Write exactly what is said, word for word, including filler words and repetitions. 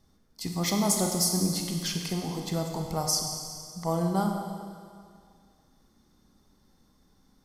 Dziwożona z radosnym i dzikim krzykiem uchodziła w głąb lasu. Wolna,